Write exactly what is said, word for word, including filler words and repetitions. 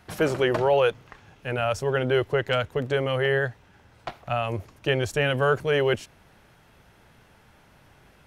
physically roll it. And uh, so we're going to do a quick, uh, quick demo here. Um, getting to stand it vertically, which